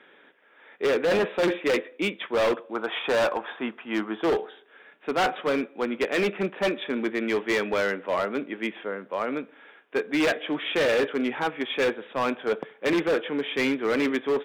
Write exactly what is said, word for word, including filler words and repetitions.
It then associates each weld with a share of C P U resource. So that's when, when you get any contention within your VMware environment, your vSphere environment, that the actual shares, when you have your shares assigned to any virtual machines or any resource